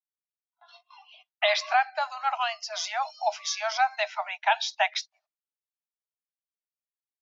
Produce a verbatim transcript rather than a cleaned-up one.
Es tracta d'una organització oficiosa de fabricants tèxtils.